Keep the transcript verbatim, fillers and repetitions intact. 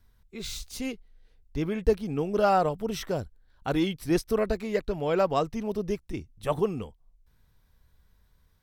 ইশ্ ছিঃ! টেবিলটা কি নোংরা আর অপরিষ্কার, আর এই রেস্তোরাঁটাকেই একটা ময়লা বালতির মতো দেখতে, জঘন্য!